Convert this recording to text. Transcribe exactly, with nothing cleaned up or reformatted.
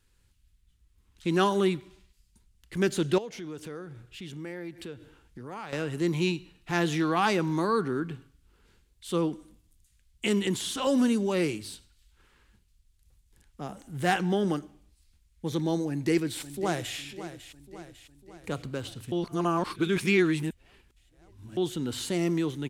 He not only commits adultery with her, she's married to Uriah, then he has Uriah murdered. So in, in so many ways, uh, that moment was a moment when David's flesh, flesh, flesh got the best of him. Into Samuel's and the